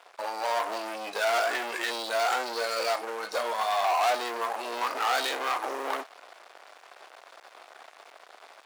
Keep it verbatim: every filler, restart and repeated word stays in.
الله من داء إلا أنزل له دواء علمه من علمه